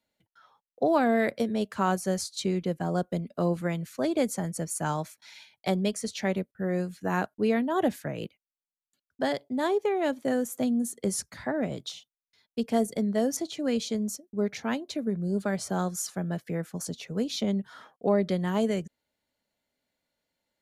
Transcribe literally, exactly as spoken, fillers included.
Or it may cause us to develop an overinflated sense of self and makes us try to prove that we are not afraid. But neither of those things is courage. Because in those situations, we're trying to remove ourselves from a fearful situation or deny the